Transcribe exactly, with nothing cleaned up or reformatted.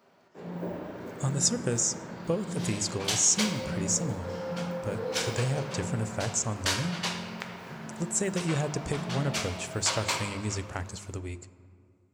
On the surface, both of these goals seem pretty similar, but could they have different effects on learning? Let's say that you had to pick one approach for structuring your music practice for the week.